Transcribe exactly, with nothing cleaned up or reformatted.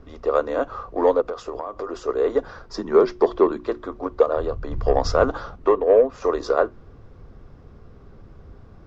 méditerranéen où l'on apercevra un peu le soleil. Ces nuages, porteurs de quelques gouttes dans l'arrière-pays provençal, donneront sur les Alpes